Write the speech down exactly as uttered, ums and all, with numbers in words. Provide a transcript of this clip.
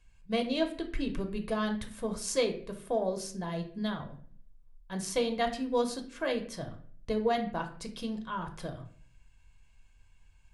Many of the people began to forsake the false knight now, and saying that he was a traitor, they went back to King Arthur.